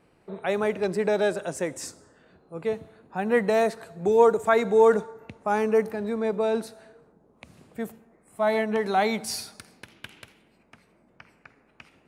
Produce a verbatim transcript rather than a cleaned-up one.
I might consider as assets. Okay, one hundred desk, board, five board, five hundred consumables, five hundred lights,